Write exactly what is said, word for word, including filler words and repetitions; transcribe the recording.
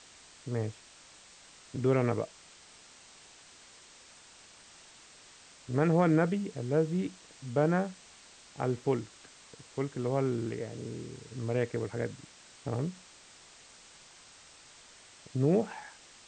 ماشي. دور انا بقى. من هو النبي الذي بنى الفلك؟ الفلك اللي هو ال- يعني المراكب والحاجات دي. تمام. نوح،